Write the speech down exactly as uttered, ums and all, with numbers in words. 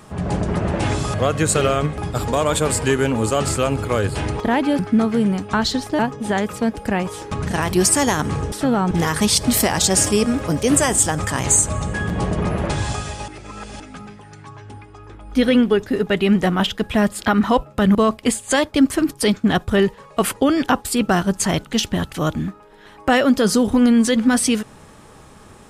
راديو سلام أخبار أشرسليبن وزالسلاند كرايز. راديو новини Aschersla, Salzwald-Kreis. Radio Salam. Salam. Nachrichten für Aschersleben und den Salzlandkreis. Die Ringbrücke über dem Damaschkeplatz am Hauptbahnhof ist seit dem fünfzehnten April auf unabsehbare Zeit gesperrt worden. Bei Untersuchungen sind massive